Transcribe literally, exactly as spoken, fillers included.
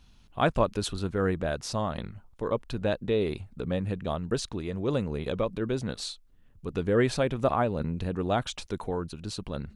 I thought this was a very bad sign, for up to that day the men had gone briskly and willingly about their business, but the very sight of the island had relaxed the cords of discipline.